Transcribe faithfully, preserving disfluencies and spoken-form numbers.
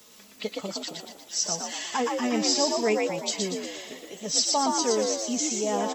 get closer to it. So I, I am so grateful to the sponsors, E C F,